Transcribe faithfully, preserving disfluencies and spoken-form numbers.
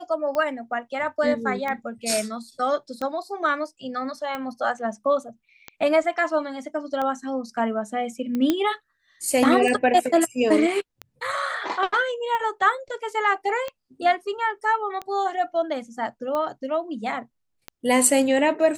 como, bueno, cualquiera puede uh-huh. fallar porque nosotros somos humanos y no nos sabemos todas las cosas. En ese caso, en ese caso tú la vas a buscar y vas a decir, mira, señora perfección. Ay, mira lo tanto que se la cree y al fin y al cabo no puedo responder. O sea, tú lo, tú lo humillar. La señora perfección